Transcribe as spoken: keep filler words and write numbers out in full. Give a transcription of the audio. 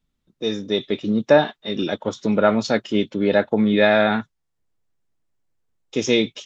Desde pequeñita eh, la acostumbramos a que tuviera comida que se,